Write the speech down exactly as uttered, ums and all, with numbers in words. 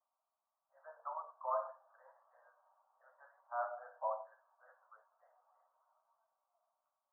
Even those caught in grayscale usually have their pockets filled with painting.